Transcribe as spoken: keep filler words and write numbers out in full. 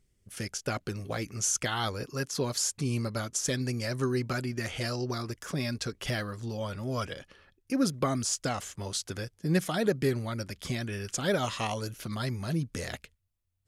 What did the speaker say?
fixed up in white and scarlet, lets off steam about sending everybody to hell while the Klan took care of law and order. It was bum stuff, most of it, and if I'd have been one of the candidates, I'd have hollered for my money back.